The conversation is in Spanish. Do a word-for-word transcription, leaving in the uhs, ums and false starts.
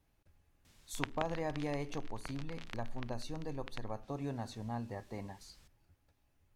Su padre había hecho posible la fundación del Observatorio Nacional de Atenas.